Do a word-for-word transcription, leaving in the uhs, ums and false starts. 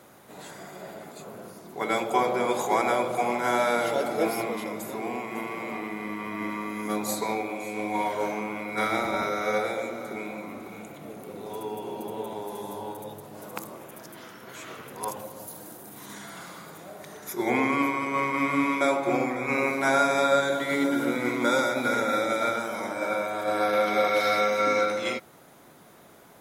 ولقد خلقناكم ثم صورناكم ثم قلنا للملائكة